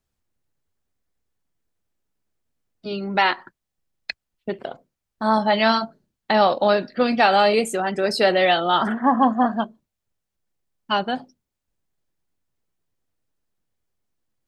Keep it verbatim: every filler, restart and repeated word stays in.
明白，是的。啊，反正，哎呦，我终于找到一个喜欢哲学的人了。好的。